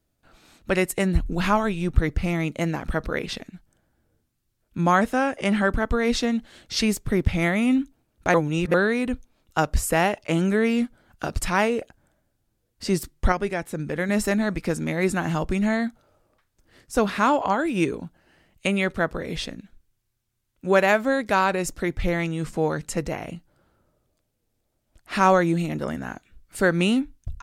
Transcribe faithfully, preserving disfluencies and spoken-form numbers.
But it's in how are you preparing in that preparation? Martha, in her preparation, she's preparing by being worried, upset, angry, uptight. She's probably got some bitterness in her because Mary's not helping her. So how are you in your preparation? Whatever God is preparing you for today, how are you handling that? For me,